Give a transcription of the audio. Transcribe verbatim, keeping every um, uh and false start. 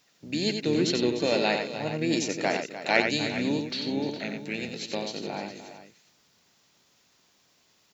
Be it tourist or local alike, one way is a guide, guiding you through and bringing the stores alive.